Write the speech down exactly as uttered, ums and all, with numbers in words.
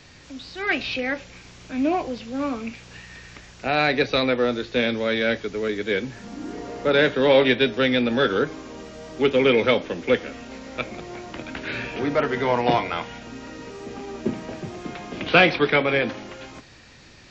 I'm sorry, Sheriff. I know it was wrong. I guess I'll never understand why you acted the way you did. But after all, you did bring in the murderer, with a little help from Flicker. We better be going along now. Thanks for coming in.